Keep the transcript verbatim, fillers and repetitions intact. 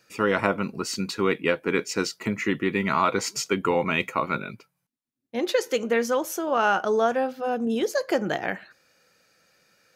Three, I haven't listened to it yet, but it says contributing artists, The Gourmet Covenant. Interesting. There's also uh, a lot of uh, music in there.